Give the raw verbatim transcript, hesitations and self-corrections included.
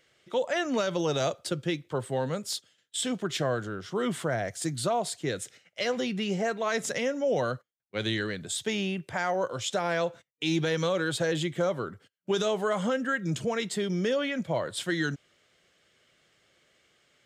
and level it up to peak performance. Superchargers, roof racks, exhaust kits, L E D headlights, and more. Whether you're into speed, power, or style, eBay Motors has you covered. With over one hundred twenty-two million parts for your